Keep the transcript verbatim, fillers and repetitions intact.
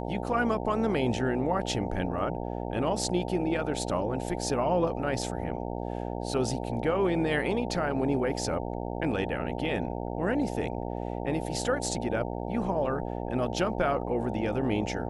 You climb up on the manger and watch him, Penrod, and I'll sneak in the other stall and fix it all up nice for him, so as he can go in there any time when he wakes up and lay down again, or anything. And if he starts to get up, you holler, and I'll jump out over the other manger.